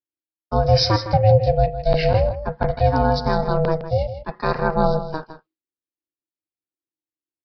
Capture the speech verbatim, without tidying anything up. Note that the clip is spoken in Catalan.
El dissabte vint-i-vuit de juny, a partir de les deu del matí, a Ca Revolta.